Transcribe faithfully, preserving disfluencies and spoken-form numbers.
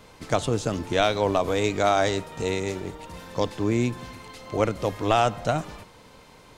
El caso de Santiago, La Vega, este, Cotuí, Puerto Plata,